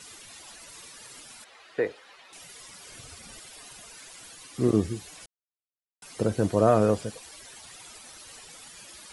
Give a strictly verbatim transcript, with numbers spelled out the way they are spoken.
Sí. Ujú. Tres temporadas de doce.